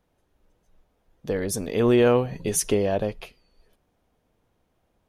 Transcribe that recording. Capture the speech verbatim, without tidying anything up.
There is an ilio-ischiatic